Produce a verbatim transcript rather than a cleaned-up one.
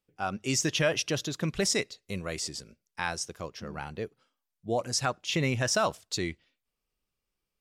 Um, is the church just as complicit in racism as the culture around it? What has helped Chinny herself to